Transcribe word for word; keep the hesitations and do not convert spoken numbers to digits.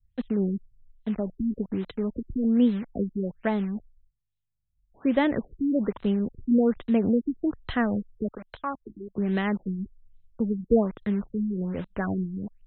with me, and I beg of you to look upon me as your friend." He then escorted the Queen to the most magnificent palace that could possibly be imagined. It was built entirely of diamonds.